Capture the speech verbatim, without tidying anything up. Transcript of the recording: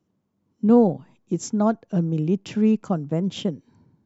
no it's not a military convention